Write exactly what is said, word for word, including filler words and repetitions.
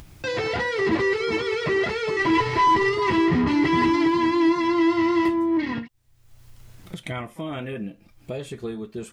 It's kind of fun, isn't it? Basically, with this